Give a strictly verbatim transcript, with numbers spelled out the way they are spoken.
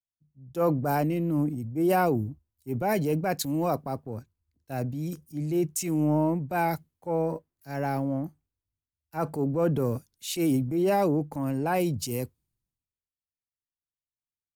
dọ́gba nínú ìgbéyàwó, ìbáà jẹ́ ìgbà tí wọ́n wà papọ̀ tàbí ilé tí wọ́n bá kọ́ ara wọn. A kò gbọdọ̀ ṣe ìgbéyàwó kan láì jẹ́